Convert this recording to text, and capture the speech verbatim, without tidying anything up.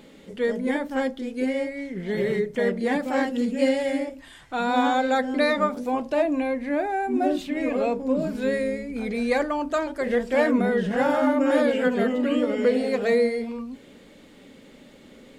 J'étais bien fatigué, j'étais bien fatigué. À la Clairefontaine, je me suis reposé. Il y a longtemps que je t'aime, jamais je ne t'oublierai.